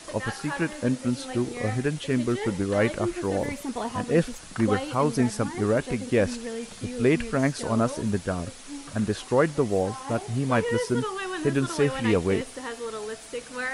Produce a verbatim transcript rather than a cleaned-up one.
of a secret entrance to a hidden chamber could be right after all. And if we were housing some erratic guest who played pranks on us in the dark and destroyed the walls that he might listen hidden safely away.